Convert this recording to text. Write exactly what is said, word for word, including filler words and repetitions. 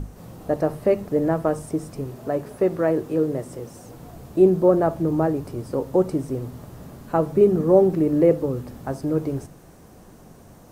that affect the nervous system, like febrile illnesses, inborn abnormalities, or autism, have been wrongly labeled as nodding.